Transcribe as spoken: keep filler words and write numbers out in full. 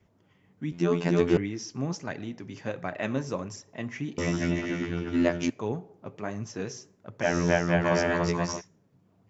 Retail categories most likely to be hurt by Amazon's entry in electrical appliances, apparel, and cosmetics.